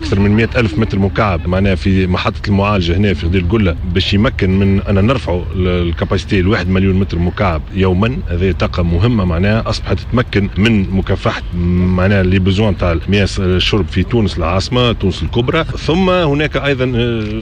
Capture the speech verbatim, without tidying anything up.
أكثر من مئة ألف متر مكعب معناها في محطة المعالجة هنا في غدير القلة باش يمكن من أن نرفعوا الكاباسيتي لواحد مليون متر مكعب يوما. هذه طاقة مهمة معناها أصبحت تمكن من مكافحة معناها اللي بزوان تاع المياه الشرب في تونس العاصمة تونس الكبرى. ثم هناك أيضا